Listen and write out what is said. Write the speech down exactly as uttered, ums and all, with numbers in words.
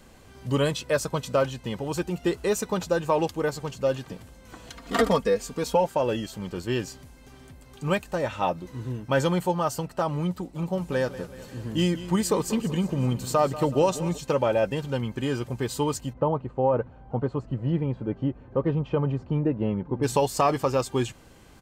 durante essa quantidade de tempo. Ou você tem que ter essa quantidade de valor por essa quantidade de tempo. O que, que acontece? O pessoal fala isso muitas vezes. Não é que está errado, uhum. mas é uma informação que está muito incompleta. Uhum. E por isso eu sempre brinco muito, sabe? Que eu gosto muito de trabalhar dentro da minha empresa com pessoas que estão aqui fora, com pessoas que vivem isso daqui. É o que a gente chama de skin in the game, porque o pessoal sabe fazer as coisas de